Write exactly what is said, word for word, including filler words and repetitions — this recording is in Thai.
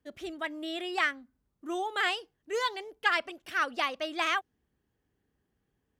เธอพิมพ์วันนี้หรือยังรู้ไหมเรื่องนั้นกลายเป็นข่าวใหญ่ไปแล้ว